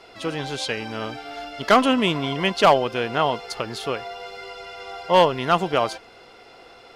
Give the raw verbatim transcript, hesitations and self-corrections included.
究竟是谁呢？你刚就是你里面叫我的那种沉睡。哦，你那副表情。